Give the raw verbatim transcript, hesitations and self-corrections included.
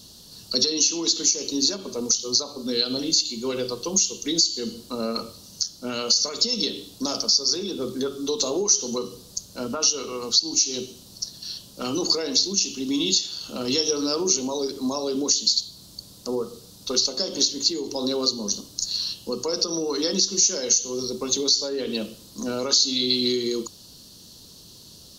Хотя ничего исключать нельзя, потому что западные аналитики говорят о том, что, в принципе, стратегии НАТО созрели до того, чтобы даже в случае, ну, в крайнем случае, применить ядерное оружие малой, малой мощности. Вот. То есть такая перспектива вполне возможна. Вот, поэтому я не исключаю, что вот это противостояние России и